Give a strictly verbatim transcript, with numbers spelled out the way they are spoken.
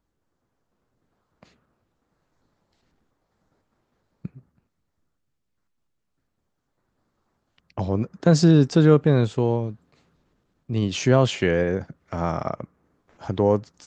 哦，那但是这就变成说，你需要学啊、呃很多